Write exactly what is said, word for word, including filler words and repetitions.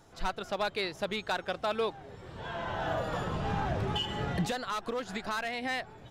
छात्र सभा के सभी कार्यकर्ता लोग जन आक्रोश दिखा रहे हैं।